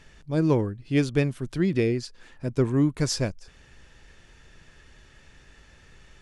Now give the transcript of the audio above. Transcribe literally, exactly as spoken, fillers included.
My lord, he has been for three days at the Rue Cassette.